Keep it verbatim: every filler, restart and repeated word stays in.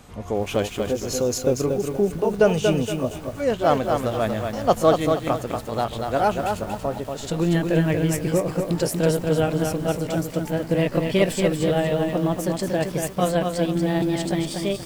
Około sześciu wesołych swoich wrogów. Bogdan Zińsko. Wyjeżdżamy do zdarzenia. Na co dzień pracę gospodarczą w garażu czy w samochodzie. Szczególnie na terenach wiejskich ochotnicze straże pożarne są bardzo często te, które jako pierwsze udzielają pomocy, czy to jakieś pożar, czy inne nieszczęście.